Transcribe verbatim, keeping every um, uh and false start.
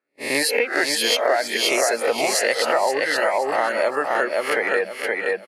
Newspapers describe the case as the most extraordinary crime ever perpetrated.